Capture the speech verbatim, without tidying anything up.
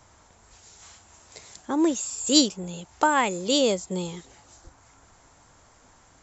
а мы сильные полезные